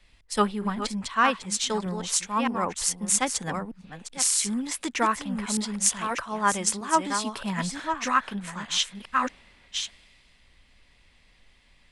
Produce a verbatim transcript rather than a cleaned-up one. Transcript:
So he went and tied his children with strong ropes and said to them, "As soon as the Draken comes in sight, call out as loud as you can, Drakenflesh, our